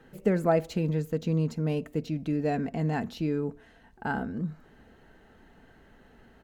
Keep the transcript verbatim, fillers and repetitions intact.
if there's life changes that you need to make, that you do them, and that you um,